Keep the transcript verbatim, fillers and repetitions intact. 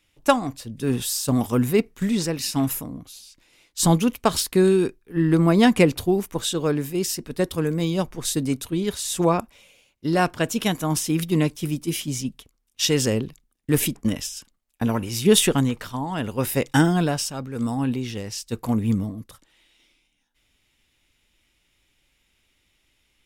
tente de s'en relever, plus elle s'enfonce. Sans doute parce que le moyen qu'elle trouve pour se relever, c'est peut-être le meilleur pour se détruire, soit la pratique intensive d'une activité physique. Chez elle, le fitness. Alors les yeux sur un écran, elle refait inlassablement les gestes qu'on lui montre.